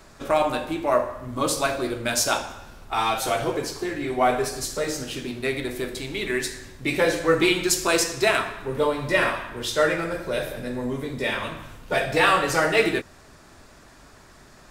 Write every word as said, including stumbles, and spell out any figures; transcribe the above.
The problem that people are most likely to mess up. Uh, so I hope it's clear to you why this displacement should be negative fifteen meters, because we're being displaced down. We're going down. We're starting on the cliff and then we're moving down, but down is our negative.